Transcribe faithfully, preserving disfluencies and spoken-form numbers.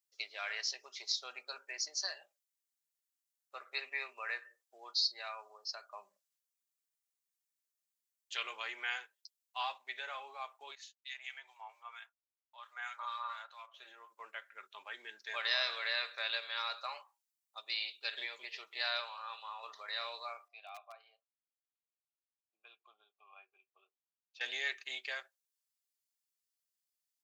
कि जाड़े ऐसे कुछ हिस्टोरिकल प्लेसेस है पर फिर भी वो बड़े फोर्ट्स या वो ऐसा कम है। चलो भाई, मैं आप इधर आओगे आपको इस एरिया में घुमाऊंगा मैं, और मैं अगर आया तो आपसे जरूर कांटेक्ट करता हूँ भाई, मिलते हैं। बढ़िया है बढ़िया है, पहले मैं आता हूँ, अभी गर्मियों की छुट्टियां है, वहाँ माहौल बढ़िया होगा, फिर आप आइए। बिल्कुल बिल्कुल भाई बिल्कुल, चलिए ठीक है।